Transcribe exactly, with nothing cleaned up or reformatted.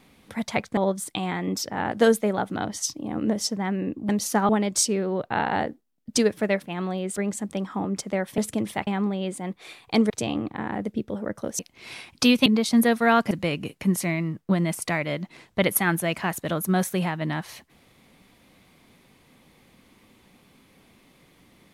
protect themselves and uh, those they love most. You know, most of them themselves wanted to uh, do it for their families, bring something home to their risk families, and and protecting uh, the people who are close. Do you think conditions overall, because a big concern when this started, but it sounds like hospitals mostly have enough